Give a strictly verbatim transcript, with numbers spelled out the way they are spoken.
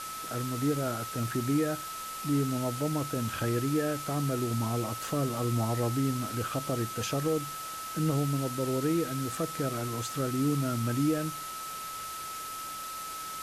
المديرة التنفيذية لمنظمة خيرية تعمل مع الأطفال المعرضين لخطر التشرد، إنه من الضروري أن يفكر الأستراليون مليا